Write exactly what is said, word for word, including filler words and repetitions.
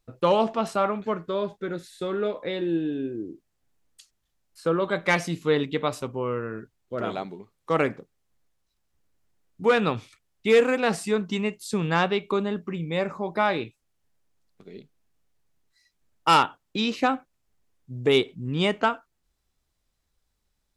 Todos pasaron por todos, pero solo el... Solo Kakashi fue el que pasó por, por, por el Ambu. Correcto. Bueno, ¿qué relación tiene Tsunade con el primer Hokage? Okay. A, hija. B, nieta.